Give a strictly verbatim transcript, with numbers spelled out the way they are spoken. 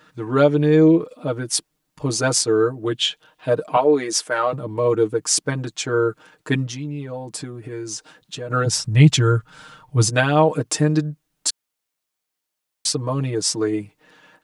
the revenue of its possessor, which had always found a mode of expenditure congenial to his generous nature, was now attended to parsimoniously,